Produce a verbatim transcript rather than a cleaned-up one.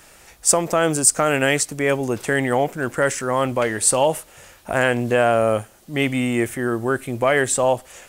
Sometimes it's kind of nice to be able to turn your opener pressure on by yourself, and uh, maybe if you're working by yourself,